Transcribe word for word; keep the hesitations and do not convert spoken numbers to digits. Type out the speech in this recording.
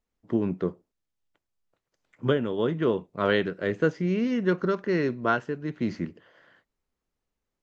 Punto. Bueno, voy yo. A ver, esta sí, yo creo que va a ser difícil.